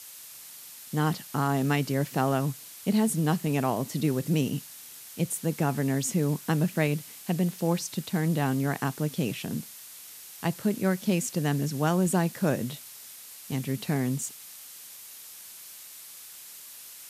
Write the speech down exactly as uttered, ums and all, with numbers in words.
Not I, my dear fellow. It has nothing at all to do with me. It's the governors who, I'm afraid, have been forced to turn down your application. I put your case to them as well as I could. Andrew turns.